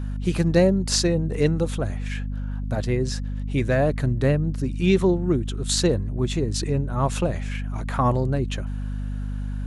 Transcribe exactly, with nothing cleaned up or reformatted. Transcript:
he condemned sin in the flesh. That is, he there condemned the evil root of sin which is in our flesh, our carnal nature.